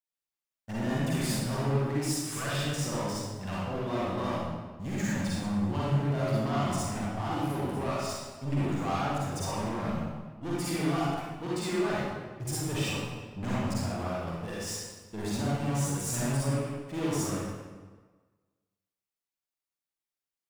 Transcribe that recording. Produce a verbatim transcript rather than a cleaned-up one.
And once you smell a piece fresh and salt and a whole lot of love, you transform one hundred thousand miles and a body full of rust into a drive that's all your own. Look to your left, look to your right. It's official. No one's got a ride like this. There's nothing else that sounds like, feels like,